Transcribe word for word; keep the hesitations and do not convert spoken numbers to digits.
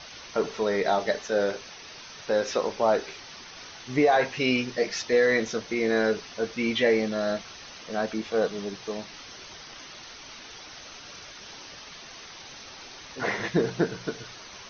hopefully I'll get to the sort of like V I P experience of being a, a D J in a in Ibiza. That'd be really cool.